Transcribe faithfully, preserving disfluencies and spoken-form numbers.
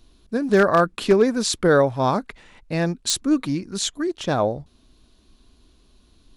Then there are Killy the sparrowhawk and Spooky the screech owl.